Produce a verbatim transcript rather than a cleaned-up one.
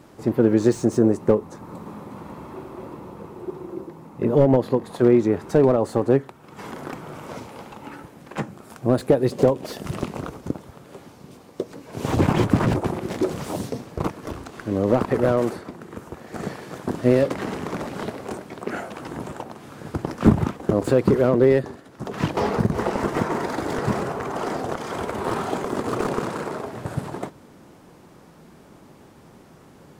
For the resistance in this duct. It almost looks too easy. I'll tell you what else I'll do. Let's get this duct and we'll wrap it round here. I'll take it round here.